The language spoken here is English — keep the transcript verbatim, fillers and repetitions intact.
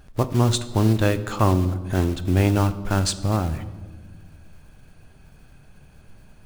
What must one day come and may not pass by?